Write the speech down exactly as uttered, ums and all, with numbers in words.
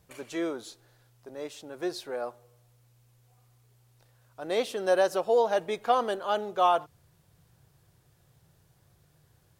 of the Jews, the nation of Israel. A nation that as a whole had become an ungodly.